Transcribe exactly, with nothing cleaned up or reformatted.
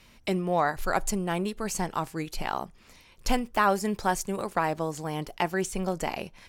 and more for up to ninety percent off retail. ten thousand plus new arrivals land every single day,